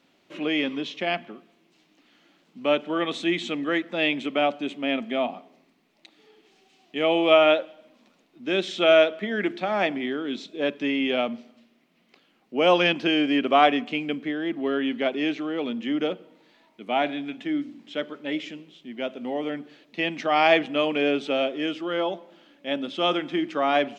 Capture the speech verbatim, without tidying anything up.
in this chapter, but we're going to see some great things about this man of God. You know, uh, this uh, period of time here is at the um, well into the divided kingdom period, where you've got Israel and Judah divided into two separate nations. You've got the northern ten tribes known as uh, Israel, and the southern two tribes,